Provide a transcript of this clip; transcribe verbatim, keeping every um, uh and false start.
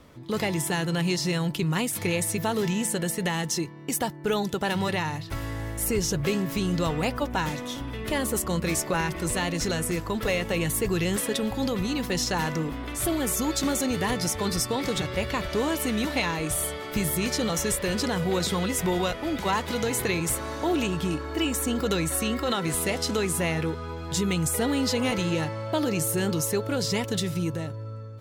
Localizado na região que mais cresce e valoriza da cidade, está pronto para morar. Seja bem-vindo ao Ecopark. Casas com três quartos, área de lazer completa e a segurança de um condomínio fechado. São as últimas unidades com desconto de até quatorze mil reais. Visite o nosso estande na Rua João Lisboa, um quatro dois três ou ligue três cinco dois cinco, nove sete dois zero. Dimensão Engenharia, valorizando o seu projeto de vida.